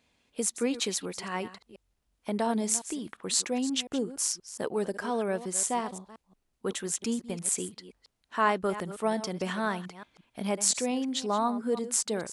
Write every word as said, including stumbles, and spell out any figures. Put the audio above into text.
His breeches were tight, and on his feet were strange boots that were the color of his saddle, which was deep in seat, high both in front and behind, and had strange long hooded stirrups.